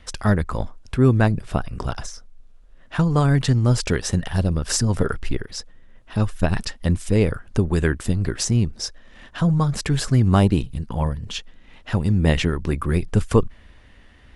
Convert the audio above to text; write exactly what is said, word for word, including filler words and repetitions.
article through a magnifying glass. How large and lustrous an atom of silver appears. How fat and fair the withered finger seems. How monstrously mighty in orange. How immeasurably great the foot.